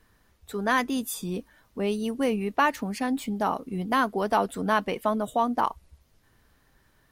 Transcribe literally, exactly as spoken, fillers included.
祖纳地奇为一位于八重山群岛与纳国岛祖纳北方的荒岛。